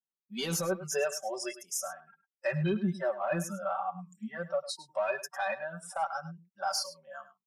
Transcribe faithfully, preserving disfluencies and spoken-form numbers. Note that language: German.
Wir sollten sehr vorsichtig sein, denn möglicherweise haben wir dazu bald keine Veranlassung mehr.